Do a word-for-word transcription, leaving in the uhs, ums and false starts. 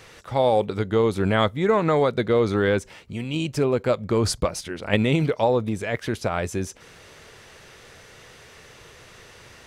called the Gozer. Now, if you don't know what the Gozer is, you need to look up Ghostbusters. I named all of these exercises